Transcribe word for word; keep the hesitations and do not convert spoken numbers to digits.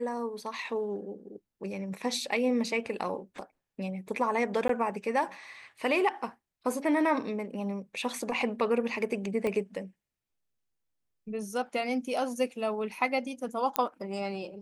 لا وصح و- ويعني مفيهاش اي مشاكل او ط- يعني هتطلع عليا بضرر بعد كده، فليه لا؟ خاصة ان انا من يعني شخص بحب اجرب الحاجات الجديدة جدا. بالظبط، يعني انتي قصدك لو الحاجة دي تتوقف، يعني